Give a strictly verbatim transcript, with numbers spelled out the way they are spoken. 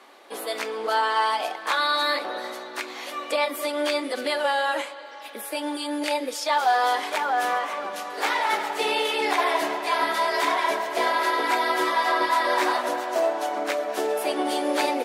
Reason why I'm dancing in the mirror and singing in the shower. La-da-dee, la-da-da, la-da-da. Singing in the